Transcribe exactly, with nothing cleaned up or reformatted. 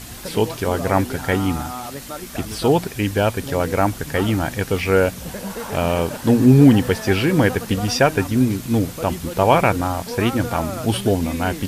пятьсот килограмм кокаина. пятьсот, ребята, килограмм кокаина. Это же, э, ну, уму непостижимо. Это пятьдесят один, ну, там, товара на, в среднем, там, условно, на